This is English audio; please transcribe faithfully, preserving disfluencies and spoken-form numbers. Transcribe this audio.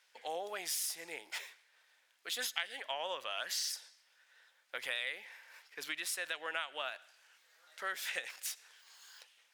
always sinning, which is, I think, all of us, okay? Because we just said that we're not what? Perfect.